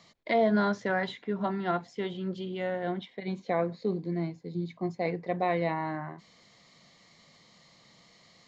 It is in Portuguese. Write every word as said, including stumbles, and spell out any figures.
É, nossa, eu acho que o home office hoje em dia é um diferencial absurdo, né? Se a gente consegue trabalhar.